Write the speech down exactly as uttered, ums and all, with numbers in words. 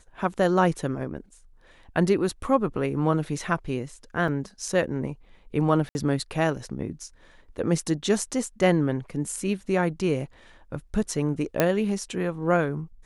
have their lighter moments, and it was probably in one of his happiest, and, certainly, in one of his most careless moods, that Mister Justice Denman conceived the idea of putting the early history of Rome